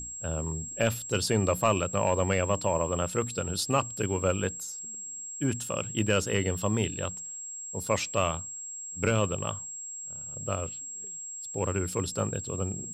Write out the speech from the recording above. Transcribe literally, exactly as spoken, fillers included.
efter syndafallet när Adam och Eva tar av den här frukten, hur snabbt det går väldigt utför i deras egen familj, att de första bröderna där spårar ur fullständigt och den